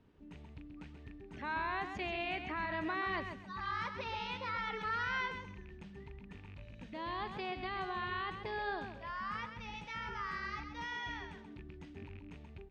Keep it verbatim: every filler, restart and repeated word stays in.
थ से थर्मस। थ से थर्मस। द से दवात।